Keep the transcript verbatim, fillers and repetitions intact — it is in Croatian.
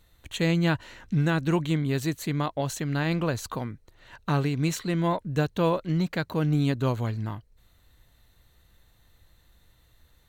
priopćenja na drugim jezicima osim na engleskom, ali mislimo da to nikako nije dovoljno.